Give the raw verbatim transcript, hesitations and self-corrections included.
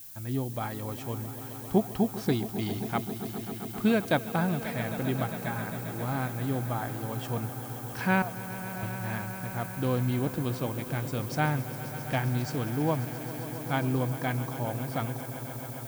นโยบายเยาวชนทุกๆสี่ปีครับเพื่อจัดตั้งแผนปฏิบัติการหรือว่านโยบายเยาวชนข้ามหน่วยงานนะครับโดยมีวัตถุประสงค์ในการเสริมสร้างการมีส่วนร่วมการรวมกันของสังคม